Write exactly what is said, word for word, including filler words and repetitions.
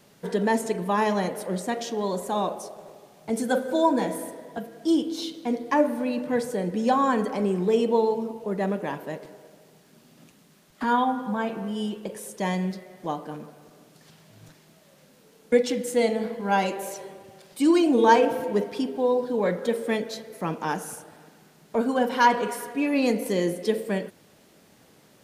of domestic violence or sexual assault, and to the fullness of each and every person beyond any label or demographic. How might we extend welcome? Richardson writes, "Doing life with people who are different from us, or who have had experiences different